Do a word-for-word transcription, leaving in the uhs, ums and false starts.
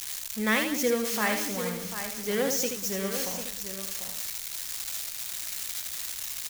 nine zero five one zero six zero four.